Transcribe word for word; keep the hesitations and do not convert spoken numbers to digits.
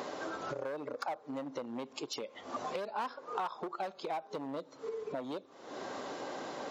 rel rap nenten mit kiche er ah ah huk al ki apten mit mayib